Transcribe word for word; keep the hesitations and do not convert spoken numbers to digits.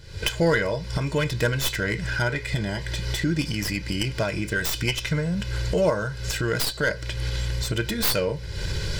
tutorial, I'm going to demonstrate how to connect to the E Z B by either a speech command or through a script. So to do so,